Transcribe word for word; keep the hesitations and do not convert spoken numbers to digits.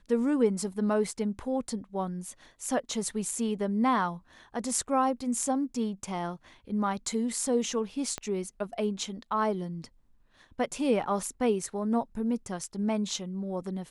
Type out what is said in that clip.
The ruins of the most important ones, such as we see them now, are described in some detail in my two social histories of ancient Ireland. But here our space will not permit us to mention more than a